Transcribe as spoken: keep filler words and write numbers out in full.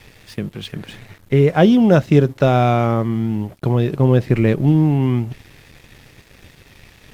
Siempre, siempre. Eh, hay una cierta, ¿cómo, cómo decirle? Un,